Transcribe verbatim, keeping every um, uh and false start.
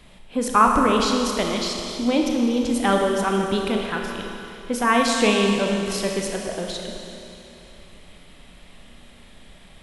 His operations finished, he went and leaned his elbows on the beacon house view, his eyes strained over the surface of the ocean.